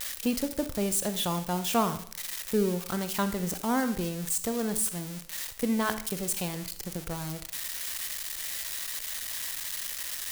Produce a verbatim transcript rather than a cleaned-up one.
He took the place of Jean Valjean, who, on account of his arm being still in a sling, could not give his hand to the bride.